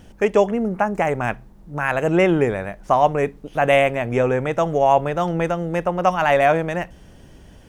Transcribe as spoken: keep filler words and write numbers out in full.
เฮ้ยโจ๊กนี่มึงตั้งใจมามาแล้วก็เล่นเลยแหละเนี่ยซ้อมเลยแสดงอย่างเดียวเลยไม่ต้องวอร์มไม่ต้องไม่ต้องไม่ต้องไม่ต้องอะไรแล้วใช่ไหมเนี่ย